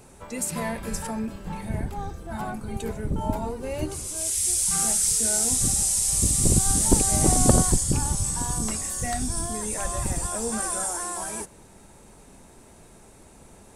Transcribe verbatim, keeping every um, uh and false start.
This hair is from here. Now I'm going to revolve it like so, and then mix them with the other hair. Oh my god.